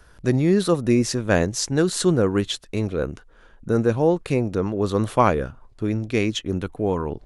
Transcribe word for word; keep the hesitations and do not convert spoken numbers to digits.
The news of these events no sooner reached England than the whole kingdom was on fire to engage in the quarrel.